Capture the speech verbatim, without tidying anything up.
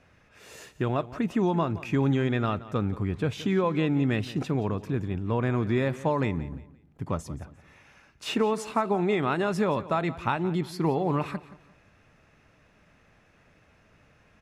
영화 프리티 워먼, 귀여운 여인에 나왔던 곡이었죠. See You Again님의 신청곡으로 들려드린 로렌 우드의 Fallin' 듣고 왔습니다. 칠오사공님 안녕하세요. 딸이 반깁스로 오늘 학